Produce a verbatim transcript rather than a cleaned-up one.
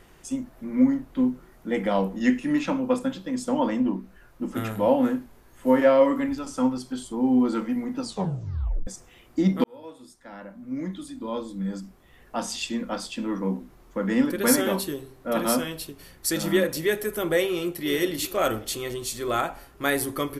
Sim, muito legal. E o que me chamou bastante atenção, além do, do futebol, né, foi a organização das pessoas. Eu vi muitas famílias, idosos, cara, muitos idosos mesmo, assistindo, assistindo o jogo. Foi bem, interessante, bem legal. Interessante. Uhum. Você uhum. devia, devia ter também entre eles, claro, tinha gente de lá, mas o campo